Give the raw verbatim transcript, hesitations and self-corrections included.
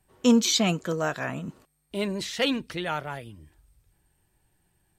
In Schenkelerein. In Schenkelerein.